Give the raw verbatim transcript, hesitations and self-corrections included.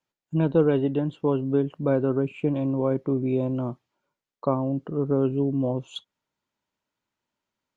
Another residence was built by the Russian envoy to Vienna, Count Razumovsky.